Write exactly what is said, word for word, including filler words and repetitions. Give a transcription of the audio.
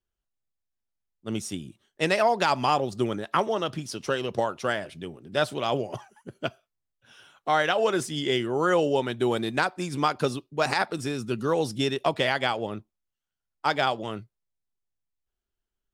Let me see. And they all got models doing it. I want a piece of Trailer Park Trash doing it. That's what I want. All right, I want to see a real woman doing it, not these mod, because what happens is the girls get it. Okay, I got one. I got one.